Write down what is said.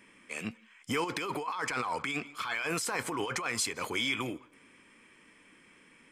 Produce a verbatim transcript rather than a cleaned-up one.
由德国二战老兵海恩·塞夫罗撰写的回忆录。